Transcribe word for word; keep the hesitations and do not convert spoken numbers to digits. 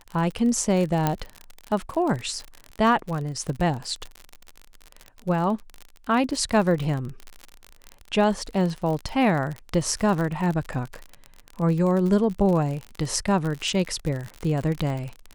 I can say that, of course, that one is the best. Well, I discovered him, just as Voltaire discovered Habakkuk, or your little boy discovered Shakespeare the other day.